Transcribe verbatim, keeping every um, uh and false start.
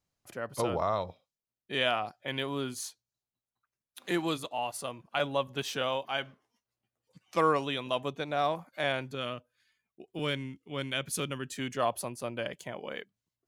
after episode. Oh wow. Yeah, and it was it was awesome. I love the show. I'm thoroughly in love with it now, and uh when when episode number two drops on Sunday, I can't wait.